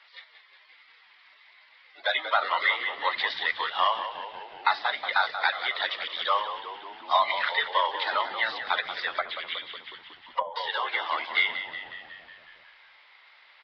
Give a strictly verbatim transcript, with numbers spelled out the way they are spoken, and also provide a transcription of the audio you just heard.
در این برنامه ارکستر گلها اثری از علی تجمیلی را آمیخته با کلامی از پرویز وکیلی با صدای هایده